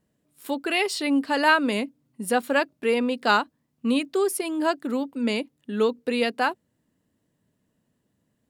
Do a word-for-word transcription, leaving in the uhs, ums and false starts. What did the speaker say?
फुकरे शृंखलामे जफरक प्रेमिका नीतू सिंहक रूपमे लोकप्रियता।